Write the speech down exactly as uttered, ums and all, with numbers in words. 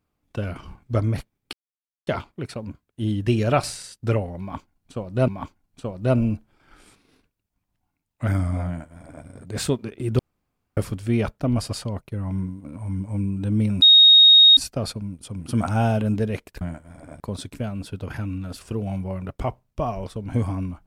det börjar mecka liksom, i deras drama. Så den, så den uh, det är så, idag har jag fått veta massa saker om, om, om det minsta som, som, som är en direkt konsekvens utav hennes frånvarande pappa och som hur han